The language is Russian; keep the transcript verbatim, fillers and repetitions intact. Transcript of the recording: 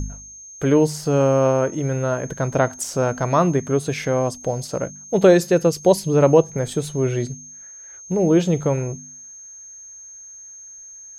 плюс э, именно это контракт с командой, плюс еще спонсоры. Ну, то есть это способ заработать на всю свою жизнь. Ну, лыжникам